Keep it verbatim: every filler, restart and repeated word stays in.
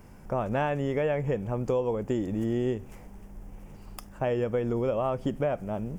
ก่อนหน้านี้ก็ยังเห็นทำตัวปกติดีใครจะไปรู้แต่ว่าเขาคิดแบบนั้น